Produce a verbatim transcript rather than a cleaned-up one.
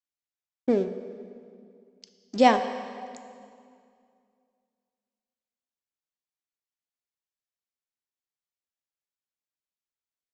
Hmm, ya.